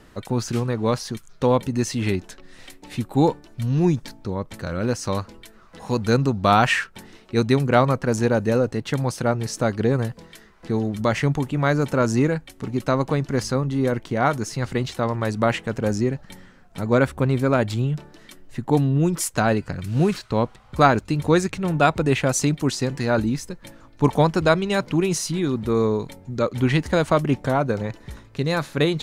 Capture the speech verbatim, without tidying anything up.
a construir um negócio top desse jeito. Ficou muito top, cara, olha só. Rodando baixo. Eu dei um grau na traseira dela, até tinha mostrado no Instagram, né? Que eu baixei um pouquinho mais a traseira, porque tava com a impressão de arqueada, assim, a frente tava mais baixa que a traseira. Agora ficou niveladinho. Ficou muito style, cara, muito top. Claro, tem coisa que não dá pra deixar cem por cento realista, por conta da miniatura em si, do, do, do jeito que ela é fabricada, né? Que nem a frente,